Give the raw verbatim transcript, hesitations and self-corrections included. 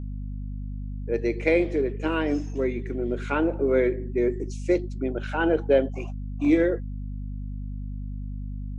that they came to the time where you can be mechanech, where it's fit to be mechanech them to hear